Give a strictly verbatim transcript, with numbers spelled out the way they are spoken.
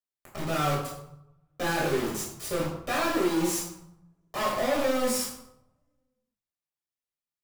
about batteries. So batteries are always